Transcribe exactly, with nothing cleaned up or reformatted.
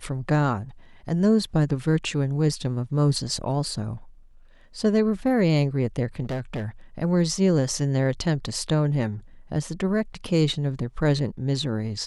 from God, and those by the virtue and wisdom of Moses also. So they were very angry at their conductor, and were zealous in their attempt to stone him, as the direct occasion of their present miseries.